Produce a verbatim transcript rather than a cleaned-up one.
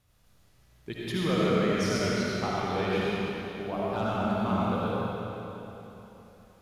The two other main centers of population, Huatan and Manda,